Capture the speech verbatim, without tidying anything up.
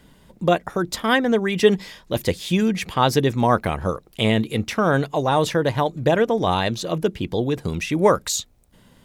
But her time in the region left a huge positive mark on her and, in turn, allows her to help better the lives of the people with whom she works.